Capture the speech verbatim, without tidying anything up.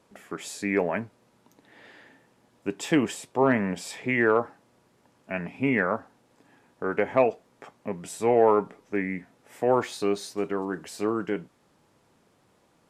for sealing. The two springs here and here are to help absorb the forces that are exerted